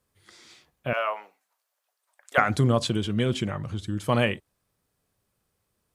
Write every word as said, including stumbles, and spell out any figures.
Um, ja, en toen had ze dus een mailtje naar me gestuurd van... hey,